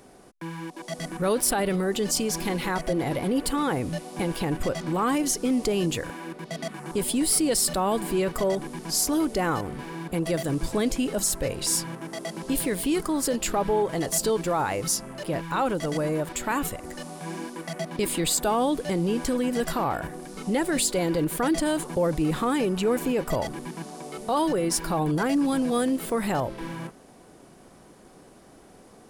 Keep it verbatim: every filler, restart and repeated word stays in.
Roadside emergencies can happen at any time and can put lives in danger. If you see a stalled vehicle, slow down and give them plenty of space. If your vehicle's in trouble and it still drives, get out of the way of traffic. If you're stalled and need to leave the car, never stand in front of or behind your vehicle. Always call nine one one for help.